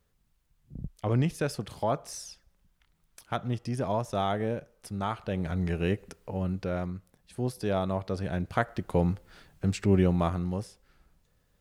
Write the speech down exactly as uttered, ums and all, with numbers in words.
Aber nichtsdestotrotz hat mich diese Aussage zum Nachdenken angeregt und ähm, ich wusste ja noch, dass ich ein Praktikum im Studium machen muss